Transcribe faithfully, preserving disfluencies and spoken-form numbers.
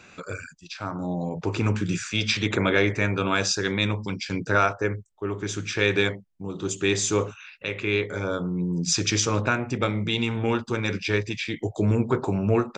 eh, diciamo, un pochino più difficili, che magari tendono a essere meno concentrate. Quello che succede molto spesso è che ehm, se ci sono tanti bambini molto energetici o comunque con molta